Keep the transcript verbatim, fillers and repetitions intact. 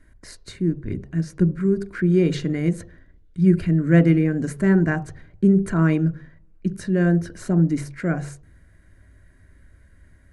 Stupid as the brute creation is, you can readily understand that, in time, it learned some distrust.